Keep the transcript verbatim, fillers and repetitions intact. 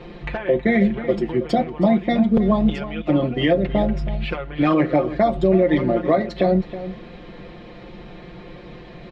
Okay, but if you tap my hand with one, and on the other hand, now I have half dollar in my right hand,